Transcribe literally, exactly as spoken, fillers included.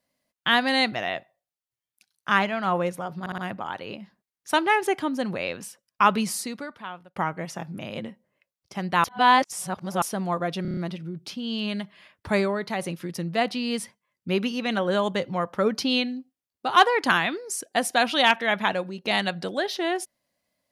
I'm going to admit it. I don't always love my, my body. Sometimes it comes in waves. I'll be super proud of the progress I've made. ten thousand some more regimented routine, prioritizing fruits and veggies, maybe even a little bit more protein. But other times, especially after I've had a weekend of delicious,